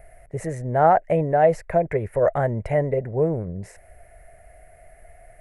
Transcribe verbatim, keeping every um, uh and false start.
This is not a nice country for untended wounds.